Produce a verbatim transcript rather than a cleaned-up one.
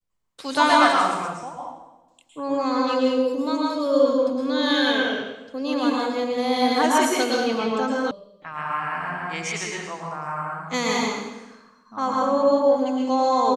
부자가 되고 싶어? 그런 건 아니고 그만큼 돈을 돈이 많아지는 할 수 있는 돈이 많잖아. 아, 예시를 들 거구나. 네. 아, 그러고 보니까